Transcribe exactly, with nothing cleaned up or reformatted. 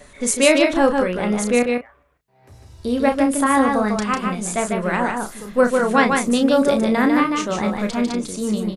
the spirit of Popery and the spirit irreconcilable antagonists everywhere else were for once mingled in an unnatural and portentous union.